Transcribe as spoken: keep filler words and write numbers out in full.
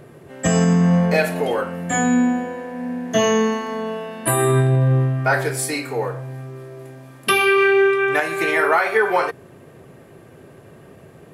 F chord. Back to the C chord. Now you can hear it right here one.